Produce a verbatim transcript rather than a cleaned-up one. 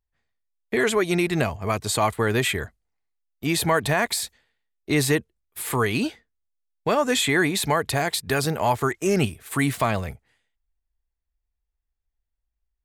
Here's what you need to know about the software this year. eSmart Tax, is it free? Well, this year, eSmart Tax doesn't offer any free filing.